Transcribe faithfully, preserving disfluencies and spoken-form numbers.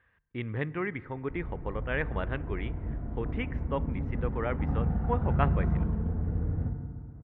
Inventory বিসংগতি সফলতাৰে সমাধান কৰি সঠিক ষ্টক নিশ্চিত কৰাৰ পিছত মই সকাহ পাইছিলোঁ।